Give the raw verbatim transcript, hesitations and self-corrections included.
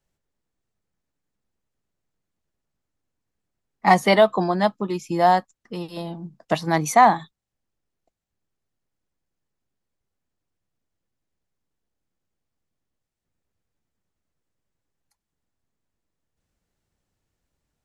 Hacer como una publicidad eh, personalizada.